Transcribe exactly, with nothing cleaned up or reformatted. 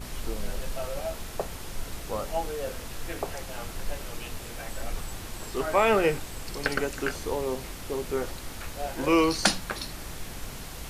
What? So finally, when you get this oil filter loose,